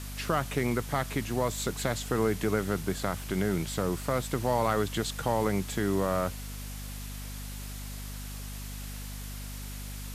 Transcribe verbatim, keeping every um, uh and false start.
tracking, the package was successfully delivered this afternoon. So first of all, I was just calling to uh,